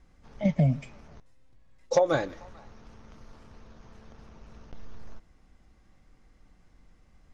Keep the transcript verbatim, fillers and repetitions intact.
I think. Coleman.